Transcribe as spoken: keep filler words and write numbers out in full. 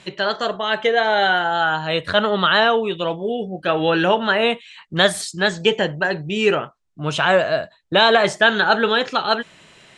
التلاتة أربعة كده هيتخانقوا معاه ويضربوه وك- واللي هم إيه، ناس ناس جتت بقى كبيرة، مش عارف. لا لا استنى قبل ما يطلع، قبل